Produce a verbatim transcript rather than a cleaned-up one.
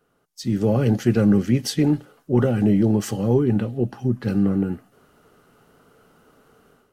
Sie war entweder Novizin oder eine junge Frau in der Obhut der Nonnen.